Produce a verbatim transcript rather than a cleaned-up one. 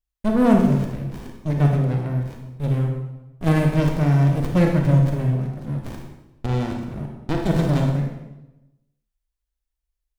everyone's listening. Like nothing matters, you know? And I think uh, it's clear for Joe today.